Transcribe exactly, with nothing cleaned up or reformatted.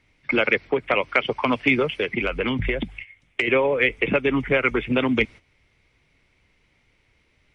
la respuesta a los casos conocidos, es decir, las denuncias, pero eh, esas denuncias representan un